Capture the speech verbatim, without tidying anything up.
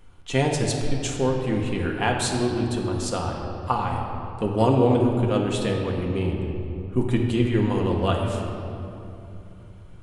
Chance has pitchforked you here absolutely to my side. I, the one woman who could understand what you mean, who could give your Mona life.